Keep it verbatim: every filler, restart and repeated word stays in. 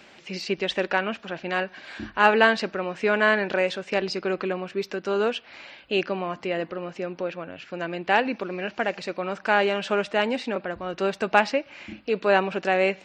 sitios cercanos, pues al final hablan, se promocionan en redes sociales, yo creo que lo hemos visto todos, y como actividad de promoción pues bueno, es fundamental, y por lo menos para que se conozca ya no solo este año, sino para cuando todo esto pase y podamos otra vez